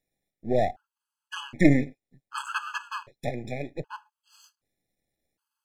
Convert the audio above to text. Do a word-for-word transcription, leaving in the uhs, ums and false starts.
What? Dun, dun.